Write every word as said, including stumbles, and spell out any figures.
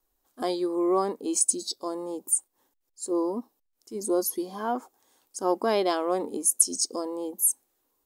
and you will run a stitch on it. So this is what we have. So I'll go ahead and run a stitch on it.